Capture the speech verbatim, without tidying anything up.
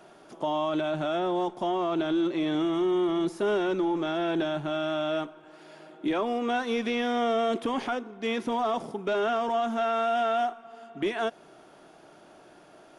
قالها وقال الإنسان ما لها يومئذ تحدث أخبارها بأن